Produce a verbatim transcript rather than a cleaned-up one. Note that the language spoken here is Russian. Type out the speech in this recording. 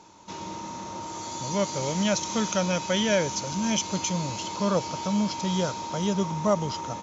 Лопел, у меня столько она появится, знаешь почему? Скоро, потому что я поеду к бабушкам.